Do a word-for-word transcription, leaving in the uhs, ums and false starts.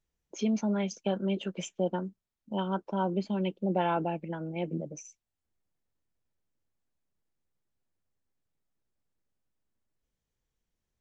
Team sana eşlik etmeyi çok isterim. Ve hatta bir sonrakini beraber planlayabiliriz.